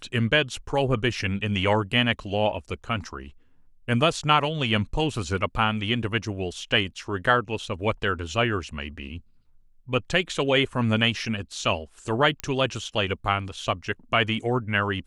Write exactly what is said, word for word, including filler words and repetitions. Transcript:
Act embeds prohibition in the organic law of the country, and thus not only imposes it upon the individual states regardless of what their desires may be, but takes away from the nation itself the right to legislate upon the subject by the ordinary